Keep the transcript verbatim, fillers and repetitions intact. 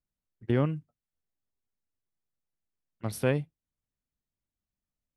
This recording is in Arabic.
ليون. مارسي.